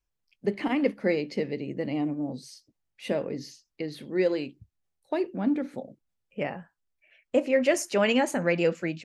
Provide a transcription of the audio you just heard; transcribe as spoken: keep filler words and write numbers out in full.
the kind of creativity that animals show is is really quite wonderful. Yeah. If you're just joining us on Radio Free